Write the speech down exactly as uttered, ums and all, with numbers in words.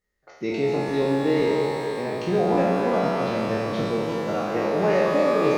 で、警察呼んで、いや、昨日お前来なかったじゃんみたいな話を想像したら、いや、お前ホームレ